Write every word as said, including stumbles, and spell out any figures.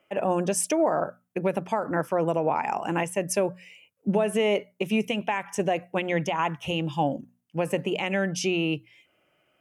had owned a store with a partner for a little while. And I said, so was it, if you think back to like when your dad came home, was it the energy